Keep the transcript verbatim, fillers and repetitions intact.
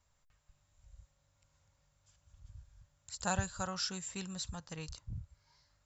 старые хорошие фильмы смотреть